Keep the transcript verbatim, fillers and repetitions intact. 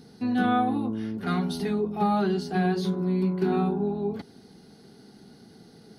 Now comes to us as we go.